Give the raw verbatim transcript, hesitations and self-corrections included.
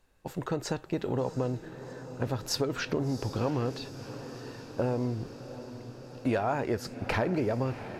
auf ein Konzert geht oder ob man einfach zwölf Stunden Programm hat. Ähm, ja, jetzt kein Gejammer,